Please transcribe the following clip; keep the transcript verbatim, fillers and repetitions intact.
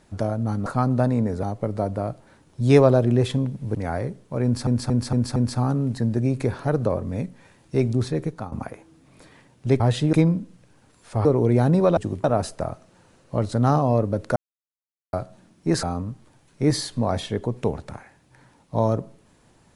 नाना ख़ानदानी निज़ाम पर दादा ये वाला रिलेशन बने आए और इंसान इंसान इंसान ज़िंदगी के हर दौर में एक दूसरे के काम आए। लेकिन फ़ाहिर और ओरियानी वाला रास्ता और ज़ना और बदकार इस काम इस मुआशरे को तोड़ता है और